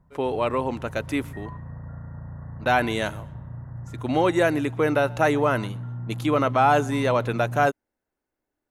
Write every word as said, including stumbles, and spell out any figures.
wa Roho Mtakatifu ndani yao. Siku moja nilikwenda Taiwan nikiwa na baadhi ya watendakazi